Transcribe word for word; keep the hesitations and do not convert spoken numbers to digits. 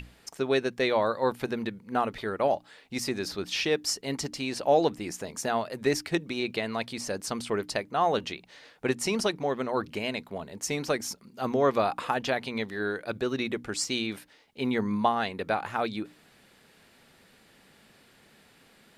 the way that they are, or for them to not appear at all. You see this with ships, entities, all of these things. Now, this could be, again, like you said, some sort of technology, but it seems like more of an organic one. It seems like a more of a hijacking of your ability to perceive in your mind about how you